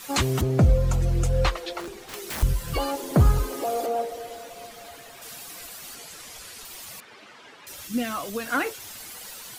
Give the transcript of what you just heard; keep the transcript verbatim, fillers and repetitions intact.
Now, when I